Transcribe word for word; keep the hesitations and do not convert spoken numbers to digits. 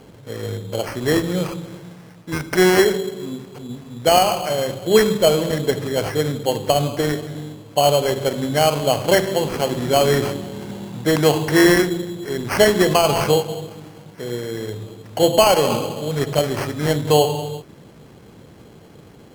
eh, brasileños y que da eh, cuenta de una investigación importante para determinar las responsabilidades de los que el seis de marzo eh, coparon un establecimiento